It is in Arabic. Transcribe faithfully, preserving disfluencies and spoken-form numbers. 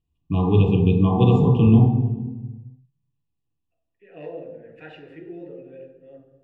موجودة في البيت، موجودة في أوضة النوم. اه، ما ينفعش يبقى في اوضه من غير اه